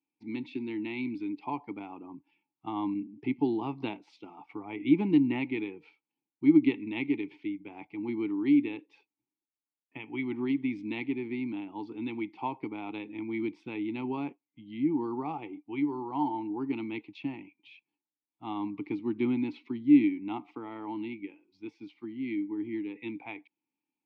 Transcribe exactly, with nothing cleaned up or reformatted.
mention their names and talk about them. Um, people love that stuff, right? Even the negative, we would get negative feedback and we would read it, and we would read these negative emails, and then we'd talk about it, and we would say, you know what? You were right. We were wrong. We're going to make a change um, because we're doing this for you, not for our own egos. This is for you. We're here to impact.